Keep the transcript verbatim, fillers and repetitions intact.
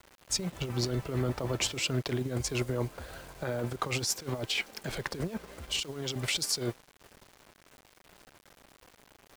żeby zaimplementować sztuczną inteligencję, żeby ją e, wykorzystywać efektywnie, szczególnie żeby wszyscy